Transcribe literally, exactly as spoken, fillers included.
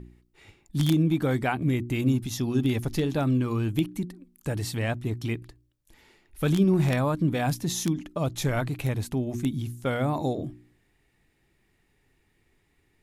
Lige inden vi går i gang med denne episode, vil jeg fortælle dig om noget vigtigt, der desværre bliver glemt. For lige nu hærger den værste sult- og tørkekatastrofe i fyrre år.